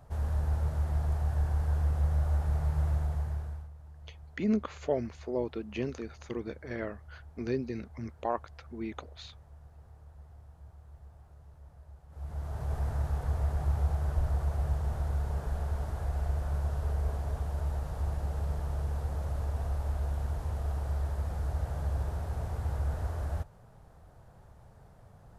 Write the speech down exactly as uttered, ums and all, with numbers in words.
Pink foam floated gently through the air, landing on parked vehicles.